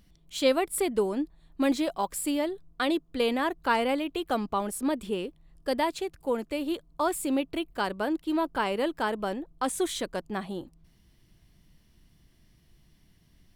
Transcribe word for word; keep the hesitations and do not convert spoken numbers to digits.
शेवटचे दोन, म्हणजे ऑक्सियल आणि प्लेनार कायरॅलिटी कंपाउंड्समध्ये कदाचित कोणतेही असिमेट्रिक कार्बन किंवा कायरल कार्बन असूच शकत नाही.